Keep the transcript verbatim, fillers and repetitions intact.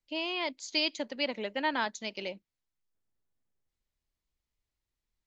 के स्टेज छत पे रख लेते ना नाचने के लिए।